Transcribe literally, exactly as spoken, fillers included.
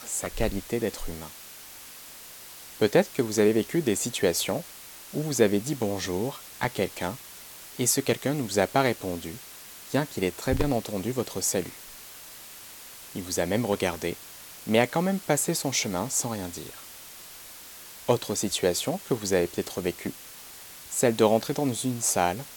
sa qualité d'être humain. Peut-être que vous avez vécu des situations où vous avez dit bonjour à quelqu'un et ce quelqu'un ne vous a pas répondu, bien qu'il ait très bien entendu votre salut. Il vous a même regardé, mais a quand même passé son chemin sans rien dire. Autre situation que vous avez peut-être vécue, celle de rentrer dans une salle